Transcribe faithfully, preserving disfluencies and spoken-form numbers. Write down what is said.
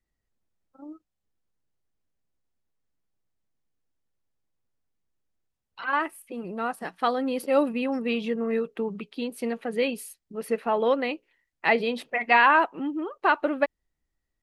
Ah, sim. Nossa, falando nisso, eu vi um vídeo no YouTube que ensina a fazer isso. Você falou, né? A gente pegar, uhum, para aproveitar.